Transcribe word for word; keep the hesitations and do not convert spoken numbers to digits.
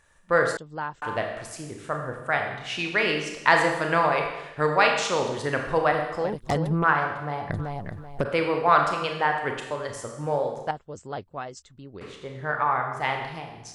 burst of laughter that proceeded from her friend. She raised, as if annoyed, her white shoulders in a poetical and mild manner, but they were wanting in that richfulness of mold that was likewise to be wished in her arms and hands.